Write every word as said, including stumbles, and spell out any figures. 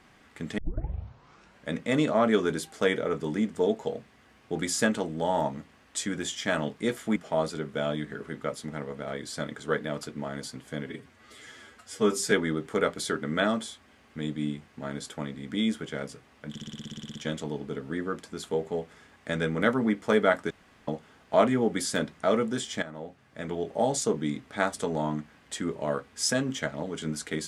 contain, and any audio that is played out of the lead vocal will be sent along to this channel if we positive value here, if we've got some kind of a value sending, because right now it's at minus infinity. So let's say we would put up a certain amount, maybe minus twenty D Bs, which adds a gentle little bit of reverb to this vocal, and then whenever we play back the channel, audio will be sent out of this channel and will also be passed along to our send channel, which in this case